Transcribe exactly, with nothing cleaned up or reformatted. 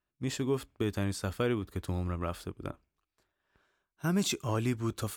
میشه گفت بهترین سفری بود که تو عمرم رفته بودم. همه چی عالی بود تا